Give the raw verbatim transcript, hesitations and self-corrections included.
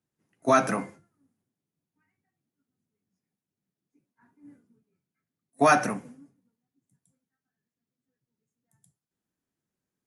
Cuatro. Cuatro.